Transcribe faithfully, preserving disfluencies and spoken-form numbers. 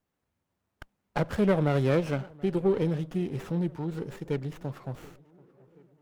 Après leur mariage, Pedro Henrique et son épouse s'établissent en France.